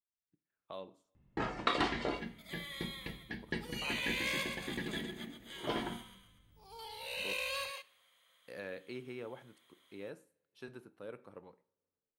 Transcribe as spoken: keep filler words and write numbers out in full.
خالص. آه، ايه هي وحدة قياس شدة التيار الكهربائي؟